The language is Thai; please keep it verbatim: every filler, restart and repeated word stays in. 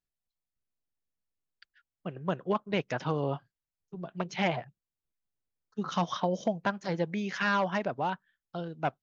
เหมือนเหมือนอ้วกเด็กกับเธอคือมันมันแฉะคือเขาเขาคงตั้งใจจะบี้ข้าวให้แบบว่าเออแบบ